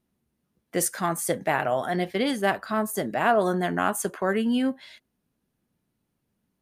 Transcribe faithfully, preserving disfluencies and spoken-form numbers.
this constant battle. And if it is that constant battle and they're not supporting you,